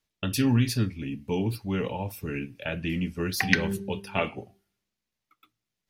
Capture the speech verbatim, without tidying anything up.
Until recently both were offered at the University of Otago.